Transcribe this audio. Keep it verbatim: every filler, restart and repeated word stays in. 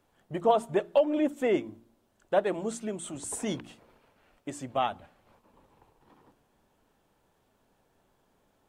Because the only thing that a Muslim should seek is ibadah.